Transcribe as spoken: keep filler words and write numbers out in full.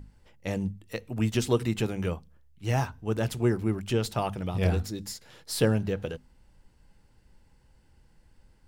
And we just look at each other and go, yeah, well, that's weird. We were just talking about yeah. that. It's, it's serendipitous.